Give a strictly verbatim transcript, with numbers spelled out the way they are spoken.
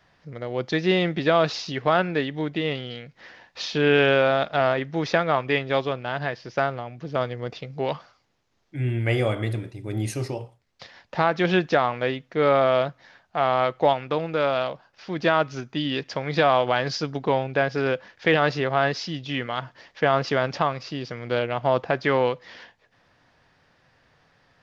什么的。我最近比较喜欢的一部电影是呃一部香港电影叫做《南海十三郎》，不知道你有没有听过？嗯，没有，没怎么听过，你说说。它就是讲了一个呃广东的富家子弟，从小玩世不恭，但是非常喜欢戏剧嘛，非常喜欢唱戏什么的，然后他就